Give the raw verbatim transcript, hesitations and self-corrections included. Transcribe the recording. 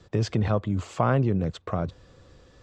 This can help you find your next project